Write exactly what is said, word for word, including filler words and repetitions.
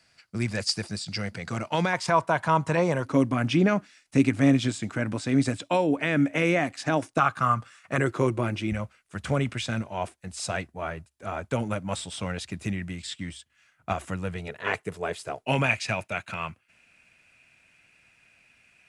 relieve that stiffness and joint pain. Go to omax health dot com today, enter code Bongino. Take advantage of this incredible savings. That's O M A X health dot com. Enter code Bongino for twenty percent off and site-wide. Uh, don't let muscle soreness continue to be an excuse uh, for living an active lifestyle. omax health dot com.